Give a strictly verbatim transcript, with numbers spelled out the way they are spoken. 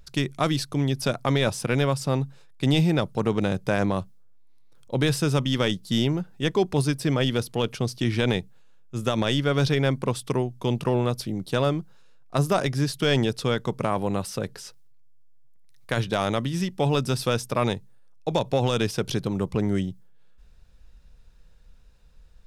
a výzkumnice Amia Srinivasan knihy na podobné téma. Obě se zabývají tím, jakou pozici mají ve společnosti ženy, zda mají ve veřejném prostoru kontrolu nad svým tělem a zda existuje něco jako právo na sex. Každá nabízí pohled ze své strany. Oba pohledy se přitom doplňují.